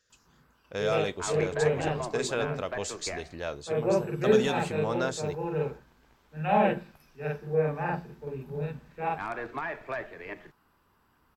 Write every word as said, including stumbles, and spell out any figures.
Ε, άλλα είκοσι χιλιάδες τριακόσια είκοσι τέσσερα, τριακόσιες εξήντα χιλιάδες είμαστε. Τα παιδιά του χειμώνα συνεχίζουν.